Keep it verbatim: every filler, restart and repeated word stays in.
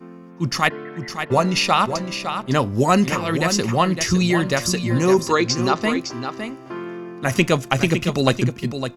who tried who tried one shot, one shot, you know, one calorie deficit, one two-year deficit, no breaks, nothing, nothing. And I think of I think of people like the people like